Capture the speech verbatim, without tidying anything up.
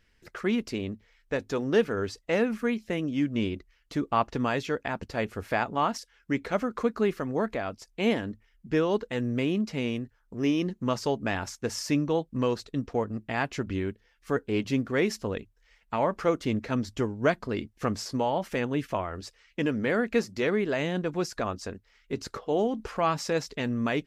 Creatine that delivers everything you need to optimize your appetite for fat loss, recover quickly from workouts, and build and maintain lean muscle mass, the single most important attribute for aging gracefully. Our protein comes directly from small family farms in America's dairy land of Wisconsin. It's cold processed and micro